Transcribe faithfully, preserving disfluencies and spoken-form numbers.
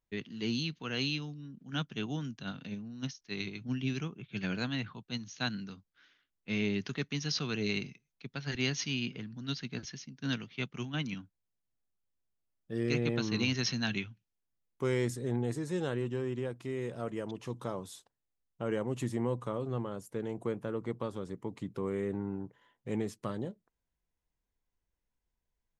Eh, leí por ahí un- una pregunta en un, este, un libro que la verdad me dejó pensando. Eh, ¿tú qué piensas sobre qué pasaría si el mundo se quedase sin tecnología por un año? ¿Qué crees que pasaría en Em, ese escenario? pues en ese escenario yo diría que habría mucho caos. Habría muchísimo caos, nada más ten en cuenta lo que pasó hace poquito en, en España.